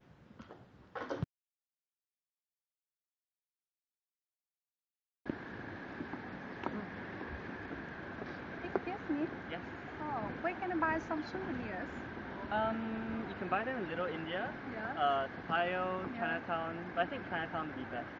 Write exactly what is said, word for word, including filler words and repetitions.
Excuse me? Yes. Oh, where can I buy some souvenirs? Um, you can buy them in Little India, yeah. uh, Toa Payoh, yeah. Chinatown, but I think Chinatown would be best.